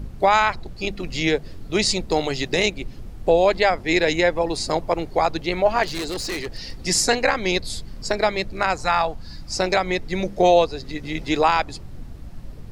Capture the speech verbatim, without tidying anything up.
quarto, quinto dia dos sintomas de dengue, pode haver aí a evolução para um quadro de hemorragias, ou seja, de sangramentos, sangramento nasal, sangramento de mucosas, de, de, de lábios,